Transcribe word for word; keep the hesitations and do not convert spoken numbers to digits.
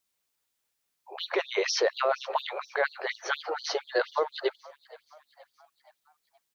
Anche di esse aveva poi un grande zanno simile a forma di